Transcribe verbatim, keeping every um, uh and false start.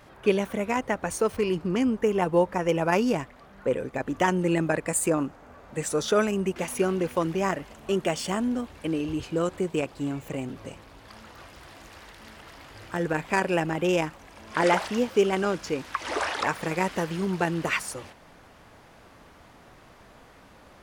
que la fragata pasó felizmente la boca de la bahía, pero el capitán de la embarcación desoyó la indicación de fondear, encallando en el islote de aquí enfrente. Al bajar la marea, a las diez de la noche, la fragata dio un bandazo.